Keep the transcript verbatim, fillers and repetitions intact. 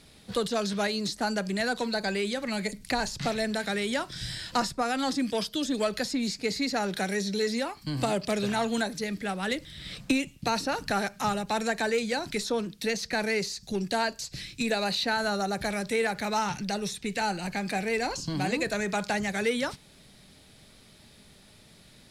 Tots els veïns, tant de Pineda com de Calella, però en aquest cas parlem de Calella, es paguen els impostos igual que si visquessis al carrer Església, uh-huh. per, per donar algun exemple, ¿vale? I passa que a la part de Calella, que són tres carrers comptats i la baixada de la carretera que va de l'hospital a Can Carreres, uh-huh. ¿vale? Que també pertany a Calella,